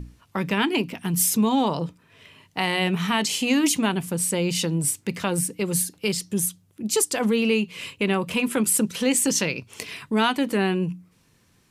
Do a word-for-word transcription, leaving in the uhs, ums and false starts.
organic and small, um, had huge manifestations because it was it was just a really, you know, came from simplicity rather than